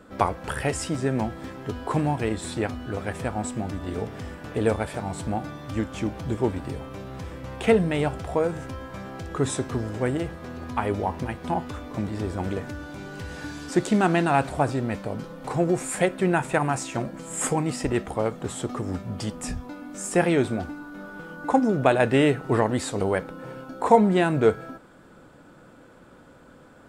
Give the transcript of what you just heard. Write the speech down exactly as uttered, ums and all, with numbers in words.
parle précisément de comment réussir le référencement vidéo et le référencement YouTube de vos vidéos. Quelle meilleure preuve que ce que vous voyez? I walk my talk, comme disent les Anglais. Ce qui m'amène à la troisième méthode. Quand vous faites une affirmation, fournissez des preuves de ce que vous dites. Sérieusement. Quand vous vous baladez aujourd'hui sur le web, combien de